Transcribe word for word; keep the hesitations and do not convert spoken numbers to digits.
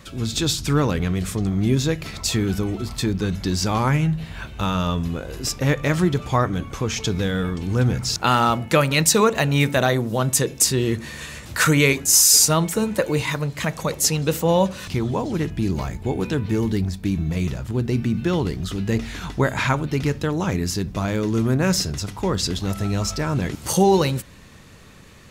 It was just thrilling. I mean, from the music to the to the design, um, every department pushed to their limits. Um, going into it, I knew that I wanted to create something that we haven't kind of quite seen before. Okay, what would it be like? What would their buildings be made of? Would they be buildings? Would they, where, how would they get their light? Is it bioluminescence? Of course, there's nothing else down there. Pulling